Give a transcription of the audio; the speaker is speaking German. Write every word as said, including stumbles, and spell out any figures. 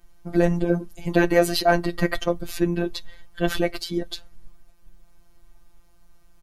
Blende, hinter der sich ein Detektor befindet, reflektiert.